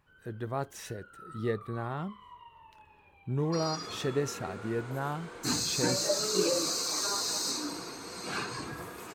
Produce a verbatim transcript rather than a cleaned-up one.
dvacet jedna nula šedesát jedna šest.